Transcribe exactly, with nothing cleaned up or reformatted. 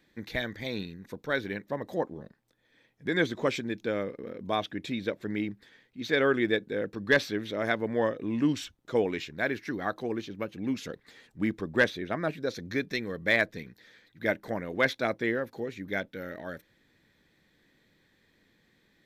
campaign for president from a courtroom. And then there's the question that uh, Bosco teased up for me. He said earlier that uh, progressives uh, have a more loose coalition. That is true. Our coalition is much looser. We progressives. I'm not sure that's a good thing or a bad thing. You've got Cornel West out there, of course. You've got uh, R F